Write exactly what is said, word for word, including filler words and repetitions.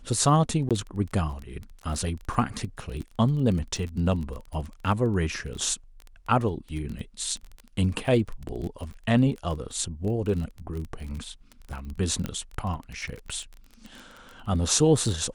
Society was regarded as a practically unlimited number of avaricious adult units incapable of any other subordinate groupings than business partnerships, and the sources